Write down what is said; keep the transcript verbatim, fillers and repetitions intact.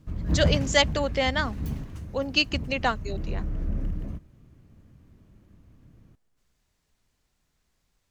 जो इंसेक्ट होते हैं ना, उनकी कितनी टांगे होती है?